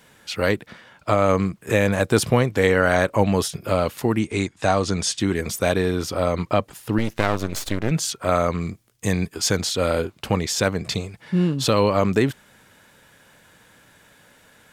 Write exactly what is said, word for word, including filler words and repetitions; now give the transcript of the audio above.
right? Um, and at this point, they are at almost uh, forty-eight thousand students. That is um, up three thousand students um, in since uh, twenty seventeen. Hmm. So um, they've